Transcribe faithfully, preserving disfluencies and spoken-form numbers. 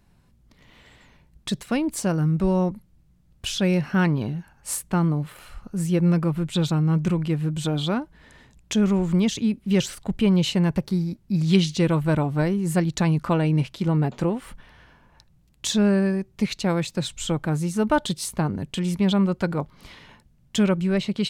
Czy twoim celem było przejechanie Stanów z jednego wybrzeża na drugie wybrzeże, czy również, i wiesz, skupienie się na takiej jeździe rowerowej, zaliczanie kolejnych kilometrów, czy ty chciałeś też przy okazji zobaczyć Stany? Czyli zmierzam do tego, czy robiłeś jakieś